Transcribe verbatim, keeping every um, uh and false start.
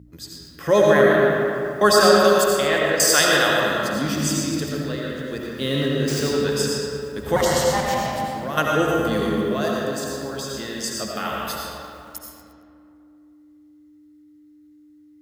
Programming, course outcomes, and assignment outcomes. And you should see these different layers within the syllabus. The course is a broad overview of what this course is about.